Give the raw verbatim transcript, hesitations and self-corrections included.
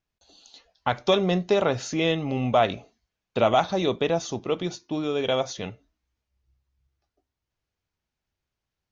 Actualmente reside en Mumbai, trabaja y opera su propio estudio de grabación.